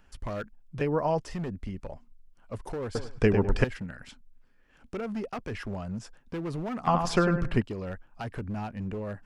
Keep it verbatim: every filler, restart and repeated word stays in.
part, they were all timid people. Of course, they, they were petitioners. But of the uppish ones, there was one officer in particular I could not endure.